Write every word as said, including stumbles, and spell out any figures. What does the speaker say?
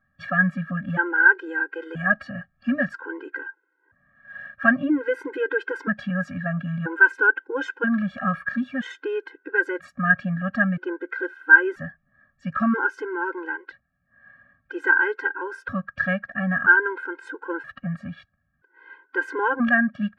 Ich fand sie wohl eher Magier, Gelehrte, Himmelskundige. Von ihnen wissen wir durch das Matthäusevangelium, was dort ursprünglich auf Griechisch steht, übersetzt Martin Luther mit dem Begriff Weise. Sie kommen aus dem Morgenland. Dieser alte Ausdruck trägt eine Ahnung von Zukunft in sich. Das Morgenland liegt